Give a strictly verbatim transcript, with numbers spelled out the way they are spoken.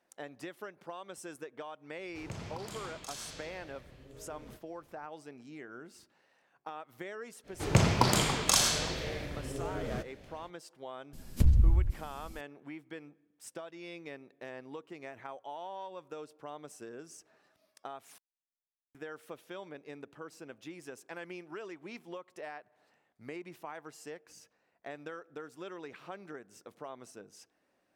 and different promises that God made over a span of some four thousand years. Uh, very specific, a Messiah, a promised one who would come, and we've been studying and, and looking at how all of those promises uh, their fulfillment in the person of Jesus. And I mean, really, we've looked at maybe five or six, and there, there's literally hundreds of promises